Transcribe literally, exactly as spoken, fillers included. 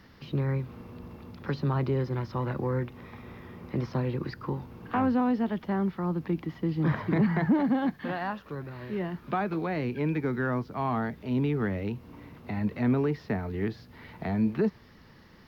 For some ideas, and I saw that word and decided it was cool. I was always out of town for all the big decisions. You know? But I asked her about it. Yeah. By the way, Indigo Girls are Amy Ray and Emily Salyers, and this